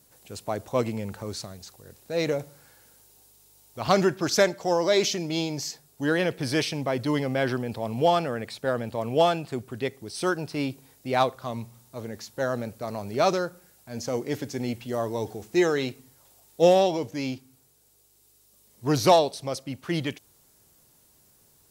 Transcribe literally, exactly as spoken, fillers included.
just by plugging in cosine squared theta. The one hundred percent correlation means we're in a position by doing a measurement on one or an experiment on one to predict with certainty the outcome of an experiment done on the other. And so if it's an E P R local theory, all of the results must be predetermined.